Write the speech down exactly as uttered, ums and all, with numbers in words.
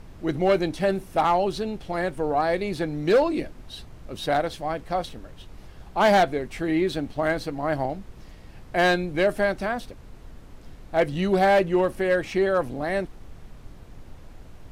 With more than ten thousand plant varieties and millions of satisfied customers. I have their trees and plants at my home, and they're fantastic. Have you had your fair share of land